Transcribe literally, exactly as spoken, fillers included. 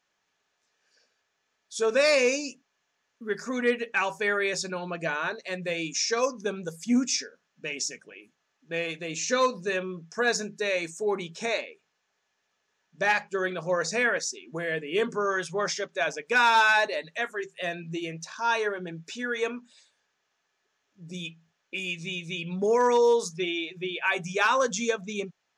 So they recruited Alpharius and Omegon, and they showed them the future, basically. They, they showed them present-day forty K, back during the Horus Heresy, where the emperor is worshipped as a god, and every and the entire Imperium, the the the morals, the the ideology of the